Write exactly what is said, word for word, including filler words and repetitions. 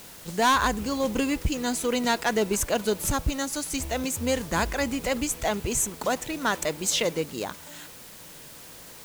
და ადგილობრივი ფინანსური ნაკადების კერძოდ საფინანსო სისტემის მიერ დაკრედიტების ტემპის მკვეთრი მატების შედეგია.